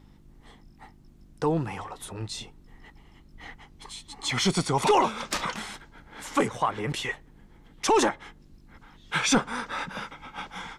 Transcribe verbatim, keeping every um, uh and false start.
都没有了踪迹。请世子责罚。够了，废话连篇，出去。是。